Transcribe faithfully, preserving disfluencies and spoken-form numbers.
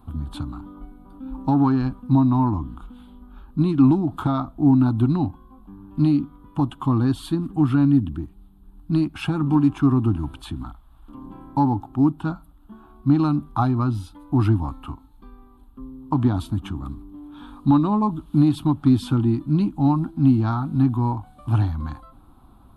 utakmicama. Ovo je monolog. Ni Luka u Na dnu, ni Podkolesin u ženidbi, ni Šerbulić u Rodoljupcima. Ovog puta Milan Ajvaz u životu. Objasnit ću vam. Monolog nismo pisali ni on ni ja, nego vreme.